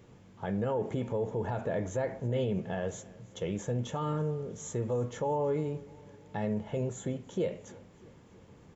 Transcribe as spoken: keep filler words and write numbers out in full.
I know people who have the exact name as Jason Chan, Silver Choi, and Heng Swee Kiat.